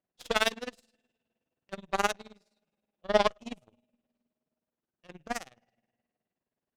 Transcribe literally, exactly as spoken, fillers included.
Shyness embodies all evil and bad.